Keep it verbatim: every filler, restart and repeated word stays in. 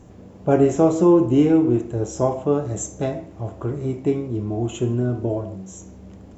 but it's also deal with the softer aspect of creating emotional bonds